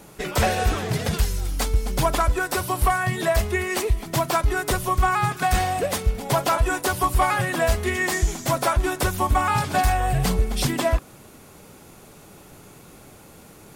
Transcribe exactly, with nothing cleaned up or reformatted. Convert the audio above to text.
What a beautiful fine lady. What a beautiful mommy. What a beautiful fine lady. What a beautiful mommy. She